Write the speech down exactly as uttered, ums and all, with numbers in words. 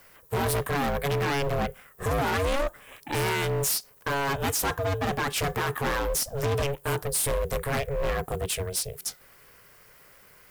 Project Girl, we're going to go into it. Who are you? And uh, let's talk a little bit about your background leading up to the great miracle that you received.